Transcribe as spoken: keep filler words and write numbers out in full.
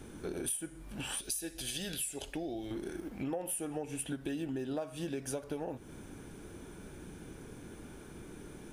euh, ce, cette ville surtout, euh, non seulement juste le pays, mais la ville exactement.